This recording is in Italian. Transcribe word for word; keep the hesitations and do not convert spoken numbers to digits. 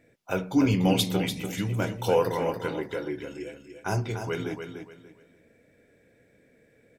Alcuni mostri di fiume corrono per le gallerie, anche quelle